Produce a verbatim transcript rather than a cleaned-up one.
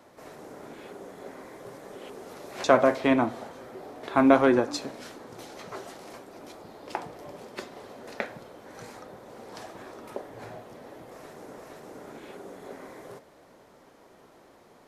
চাটা খেয়ে না, ঠান্ডা হয়ে যাচ্ছে।